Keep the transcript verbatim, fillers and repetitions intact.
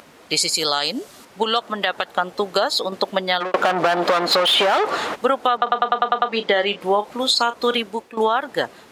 Di sisi lain, Bulog mendapatkan tugas untuk menyalurkan bantuan sosial berupa lebih dari dua puluh satu ribu keluarga